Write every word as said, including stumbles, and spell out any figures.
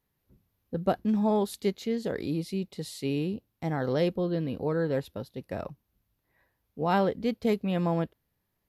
The buttonhole stitches are easy to see and are labeled in the order they're supposed to go. While it did take me a moment